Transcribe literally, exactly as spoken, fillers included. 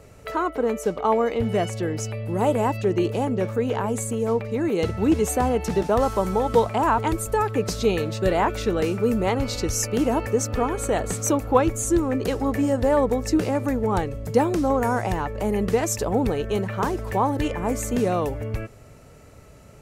Confidence of our investors. Right after the end of pre-I C O period, we decided to develop a mobile app and stock exchange, but actually we managed to speed up this process. So quite soon it will be available to everyone. Download our app and invest only in high quality I C O.